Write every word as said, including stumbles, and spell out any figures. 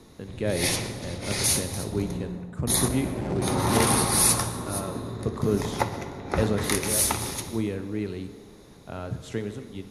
engage and understand how we can contribute, how we can help, um, because, as I said, we are really uh, extremism. You